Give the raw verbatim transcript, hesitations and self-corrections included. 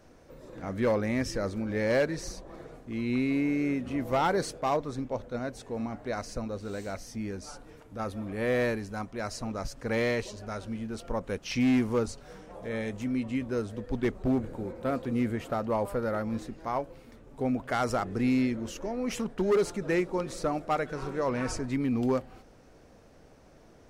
a violência às mulheres e de várias pautas importantes, como a ampliação das delegacias das mulheres, da ampliação das creches, das medidas protetivas, é, de medidas do poder público, tanto em nível estadual, federal e municipal, como casa-abrigos, como estruturas que deem condição para que essa violência diminua